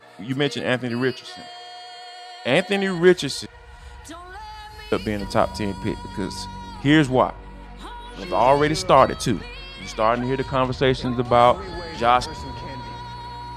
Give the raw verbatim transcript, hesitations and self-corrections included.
You mentioned Anthony Richardson. Anthony Richardson ended up being a top ten pick because here's why. It's already started too. You're starting to hear the conversations about Josh